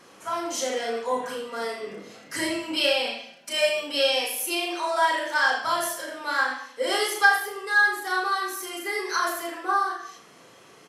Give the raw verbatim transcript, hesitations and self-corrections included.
Қанжырын оқимын, күн бе, түн бе, сен оларға бас ұрма, өз басыңнан заман сөзін асырма.